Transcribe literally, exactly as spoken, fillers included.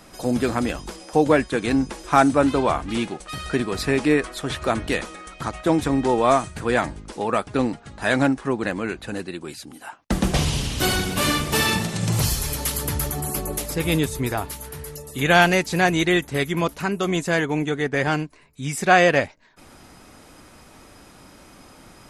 공정하며 포괄적인 한반도와 미국 그리고 세계 소식과 함께 각종 정보와 교양, 오락 등 다양한 프로그램을 전해드리고 있습니다. 세계 뉴스입니다. 이란의 지난 일 일 대규모 탄도미사일 공격에 대한 이스라엘의